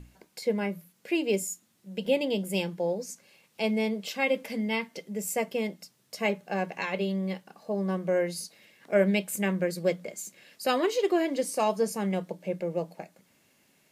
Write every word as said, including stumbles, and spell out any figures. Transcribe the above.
to my previous beginning examples and then try to connect the second type of adding whole numbers or mixed numbers with this. So I want you to go ahead and just solve this on notebook paper real quick.